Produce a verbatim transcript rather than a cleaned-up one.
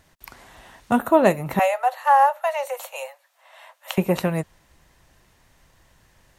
Mae'r coleg yn cau a mae'r haf wedi dillin, felly gallwn ni